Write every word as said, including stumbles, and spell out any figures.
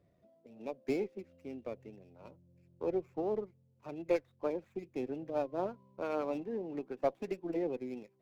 பேசிக் scheme பாத்தீங்கன்னா ஒரு four hundred square feet இருந்தாதான் வந்து உங்களுக்கு சப்சிடிக்குள்ளேயே வருவீங்க.